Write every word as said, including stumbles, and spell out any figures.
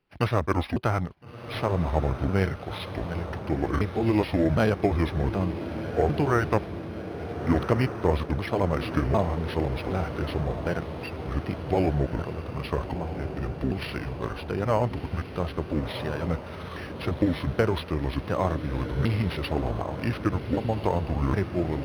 NASA perustuu tähän salmahavaintoverkostoon, eli tuolla eri puolilla Suomea ja Pohjoismaita on antureita, jotka mittaa sitten, kun salama iskee maahan, niin salamasta lähtee samaan verkkoon. Heti valonopeudella tämä sähkömagneettinen pulssi ympäristöön, ja nämä anturit mittaa sitä pulssia, ja ne sen pulssin perusteella sitten arvioitu, mihin se salama on iskenyt, ja monta anturia eri puolella